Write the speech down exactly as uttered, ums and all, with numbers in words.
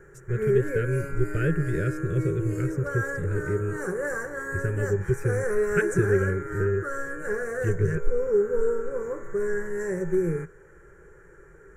natürlich dann, sobald du die ersten außerirdischen Rassen triffst, die halt eben, ich sag mal, so ein bisschen feindseliger äh, dir gesehen.